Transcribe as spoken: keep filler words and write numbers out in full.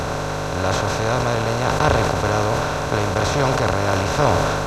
La sociedad madrileña ha recuperado la inversión que realizó